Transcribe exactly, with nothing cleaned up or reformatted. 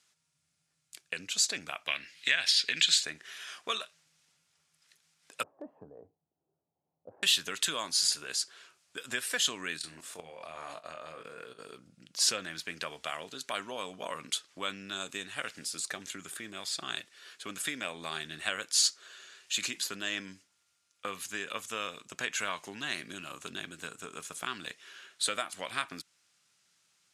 Interesting, that one. Yes, interesting. Well, officially, officially there are two answers to this. The, the official reason for uh, uh, surnames being double-barreled is by royal warrant, when uh, the inheritances come through the female side. So when the female line inherits, she keeps the name of the of the, the patriarchal name, you know, the name of the, the of the family. So that's what happens.